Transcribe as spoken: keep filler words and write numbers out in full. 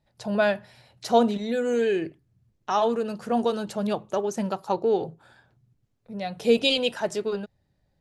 정말 전 인류를 아우르는 그런 거는 전혀 없다고 생각하고 그냥 개개인이 가지고 있는